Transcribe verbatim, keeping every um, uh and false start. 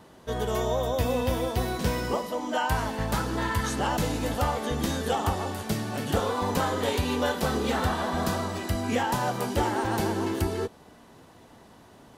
Want vandaag slaap ik een gouden dag en droom alleen maar van jou. Ja, vandaag.